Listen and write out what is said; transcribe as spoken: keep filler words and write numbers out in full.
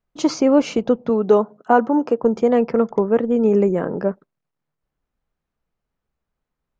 Successivo è uscito "Tudo", album che contiene anche una cover di Neil Young.